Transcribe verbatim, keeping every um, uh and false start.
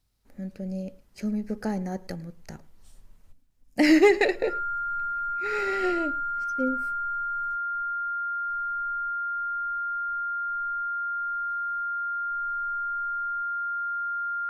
本当に興味深いなって思った。